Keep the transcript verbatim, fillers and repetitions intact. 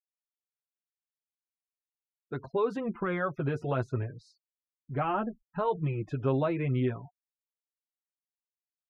The closing prayer for this lesson is, God, help me to delight in you.